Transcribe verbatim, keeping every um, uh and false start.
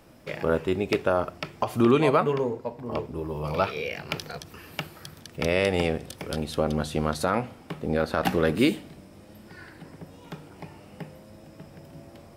Ya. Berarti ini kita off dulu off nih Bang? Dulu, off dulu. Off dulu Bang lah. Iya, mantap. Oke, nih Bang Iswan masih masang. Tinggal satu lagi.